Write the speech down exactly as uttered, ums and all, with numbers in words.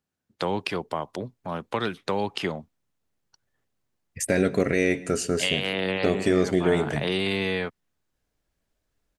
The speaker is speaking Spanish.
Tokio, papu. Me voy por el Tokio. Está en lo correcto, socio. Tokio Eh, dos mil ma- veinte. eh,